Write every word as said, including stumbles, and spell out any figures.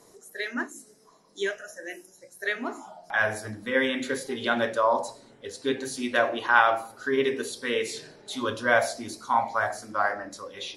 extremas y otros eventos extremos. As a very interested young adult, it's good to see that we have created the space to address these complex environmental issues.